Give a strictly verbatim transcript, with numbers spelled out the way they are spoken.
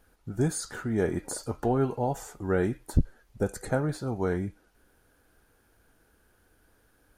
This creates a boil-off rate that carries away